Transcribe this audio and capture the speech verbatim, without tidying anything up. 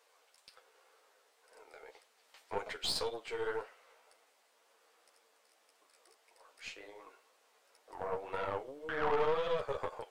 And then we Winter Soldier, War Machine, the Marvel Now. Whoa.